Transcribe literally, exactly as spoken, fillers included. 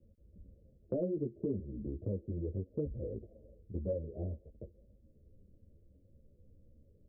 "Why would a king be talking with a shepherd?" the boy asked.